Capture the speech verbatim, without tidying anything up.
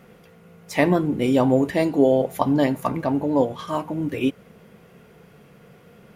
請問你有無聽過粉嶺粉錦公路蝦公地